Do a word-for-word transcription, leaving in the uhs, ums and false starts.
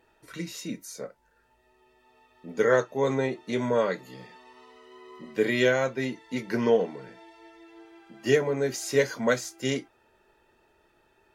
в лисица. Драконы и маги, дриады и гномы, демоны всех мастей